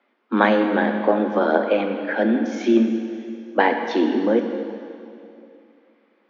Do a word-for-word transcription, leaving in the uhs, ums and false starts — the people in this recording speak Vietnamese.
May mà con vợ em khấn xin, bà chỉ mới